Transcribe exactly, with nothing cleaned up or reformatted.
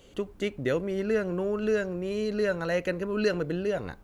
จุกจิกเดี๋ยวมีเรื่องนู้นเรื่องนี้เรื่องอะไรกันก็ไม่รู้เรื่องไม่เป็นเรื่องอ่ะ